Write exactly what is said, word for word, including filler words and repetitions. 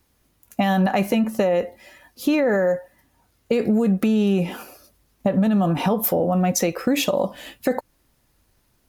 And I think that here it would be, at minimum, helpful, one might say crucial, for